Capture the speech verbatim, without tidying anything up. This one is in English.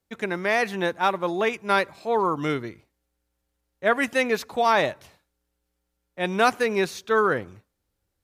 You can imagine it out of a late-night horror movie. Everything is quiet, and nothing is stirring.